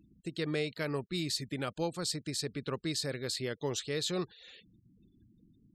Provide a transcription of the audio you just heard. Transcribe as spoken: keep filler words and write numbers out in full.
και με ικανοποίηση την απόφαση της Επιτροπής Εργασιακών Σχέσεων